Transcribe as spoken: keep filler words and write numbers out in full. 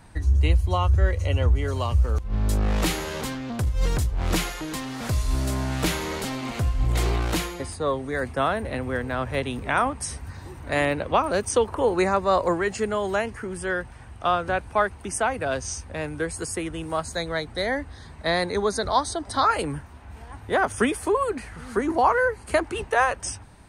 diff locker and a rear locker. So we are done and we're now heading out. And wow, that's so cool. We have an original Land Cruiser uh, that parked beside us. And there's the Saleen Mustang right there. And it was an awesome time. Yeah, free food, free water. Can't beat that.